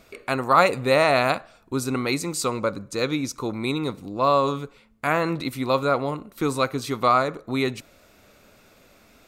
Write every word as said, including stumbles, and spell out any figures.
And right there was an amazing song by the Debbies called Meaning of Love. And if you love that one, feels like it's your vibe, we are...